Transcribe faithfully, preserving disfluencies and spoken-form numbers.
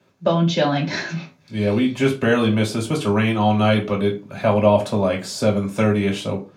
bone chilling. Yeah, we just barely missed it. It was supposed to rain all night, but it held off to like seven thirty-ish, so